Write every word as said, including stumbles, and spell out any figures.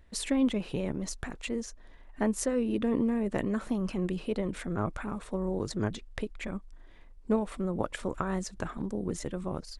A stranger here, Miss Patches, and so you don't know that nothing can be hidden from our powerful ruler's magic picture, nor from the watchful eyes of the humble Wizard of Oz.